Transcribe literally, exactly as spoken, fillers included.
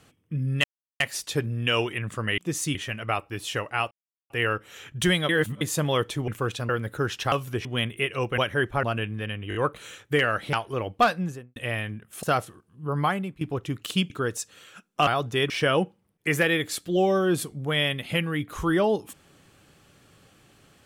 next to no information about this show out. They are doing a very similar to when First Time in the Cursed Child of the when it opened what Harry Potter London and then in New York. They are handing out little buttons and, and stuff reminding people to keep secrets. Uh, did show is that it explores when Henry Creel